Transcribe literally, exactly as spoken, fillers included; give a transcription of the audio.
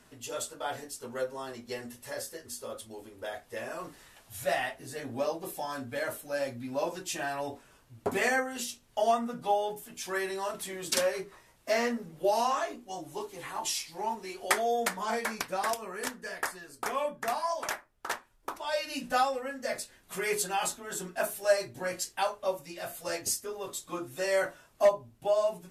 It just about hits the red line again to test it and starts moving back down. That is a well-defined bear flag below the channel. Bearish on the gold for trading on Tuesday. And why? Well, look at how strong the almighty dollar index is. Go dollar! Mighty dollar index creates an Oscarism F flag, breaks out of the F flag, still looks good there above the